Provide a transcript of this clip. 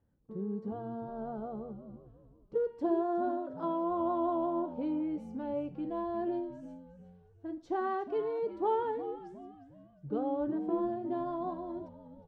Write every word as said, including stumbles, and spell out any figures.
To town, to town, oh, he's making a list and checking it twice. Gonna find out